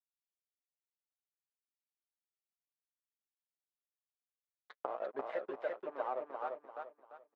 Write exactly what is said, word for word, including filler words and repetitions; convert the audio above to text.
بتحب التفاصيل العرب العرب